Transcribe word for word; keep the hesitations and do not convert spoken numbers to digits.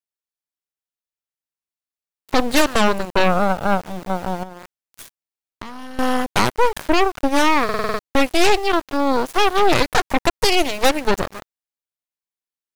전지현 나오는 거. 아, 아, 아, 아. 아, 나는 그럼 그냥 외계인이어도 사람을 일단 바깥적인 인간인 거잖아.